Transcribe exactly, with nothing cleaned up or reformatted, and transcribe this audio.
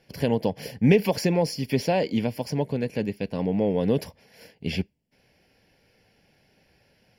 très longtemps. Mais forcément, s'il fait ça, il va forcément connaître la défaite à un moment ou à un autre. Et j'ai